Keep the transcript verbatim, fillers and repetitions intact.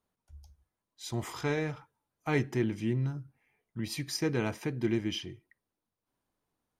Son frère Æthelwine lui succède à la tête de l'évêché.